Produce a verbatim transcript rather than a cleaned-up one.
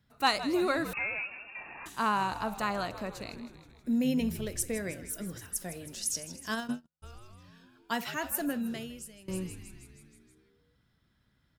but newer uh, of dialect coaching. Meaningful experience. Oh, that's very interesting. Um, I've had some amazing